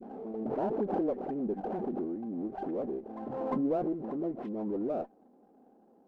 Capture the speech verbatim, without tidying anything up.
After selecting the category you wish to edit, you add information on the left.